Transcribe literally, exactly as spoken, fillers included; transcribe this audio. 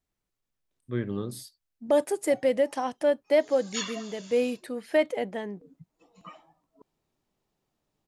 Buyurunuz. Batı Tepe'de tahta depo dibinde beytufet eden